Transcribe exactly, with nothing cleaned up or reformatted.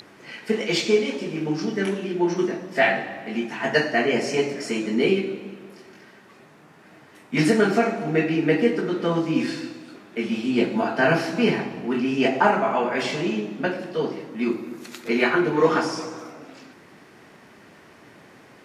في الاشكالات اللي موجوده واللي موجوده فعلا اللي تحدثت عليها سيادتك سيد النائب، يلزمنا نفرق ما بين مكاتب التوظيف اللي هي معترف بها واللي هي أربعة وعشرين مكتب توظيف اليوم اللي عندهم رخص